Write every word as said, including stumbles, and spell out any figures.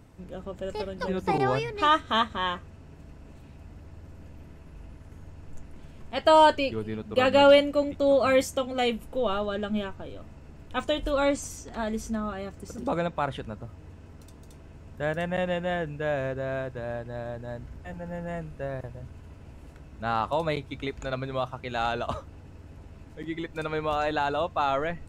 Ako, pero parang tinuturuan. Ha, ha, ha. Eto, gagawin kong two hours tong live ko, ah. Walang ya kayo. After two hours, alis na ako. I have to sleep. Bagal ng parachute na to. Na ako, may kiklip na naman yung mga kakilala ko. May kiklip na naman yung mga kakilala ko, pare.